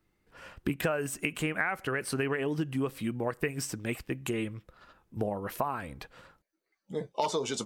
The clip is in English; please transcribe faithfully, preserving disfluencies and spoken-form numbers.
because it came after it, so they were able to do a few more things to make the game more refined. Yeah. Also, it was just a